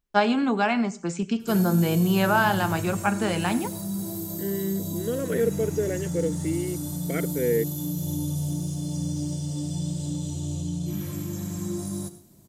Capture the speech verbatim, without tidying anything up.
¿Hay un lugar en específico en donde nieva la mayor parte del año? Mm, no la mayor parte del año, pero sí parte de